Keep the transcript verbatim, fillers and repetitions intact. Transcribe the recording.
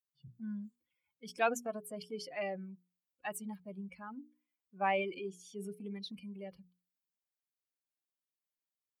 Ich glaube, es war tatsächlich, ähm, als ich nach Berlin kam, weil ich hier so viele Menschen kennengelernt habe,